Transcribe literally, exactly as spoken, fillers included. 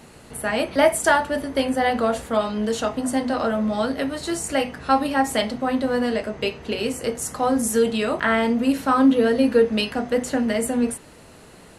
side. Let's start with the things that I got from the shopping center or a mall. It was just like how we have Centerpoint over there, like a big place. It's called Zudio, and we found really good makeup bits from there. So I'm excited.